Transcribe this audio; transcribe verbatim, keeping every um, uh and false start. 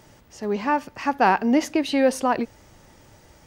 So we have, have that, and this gives you a slightly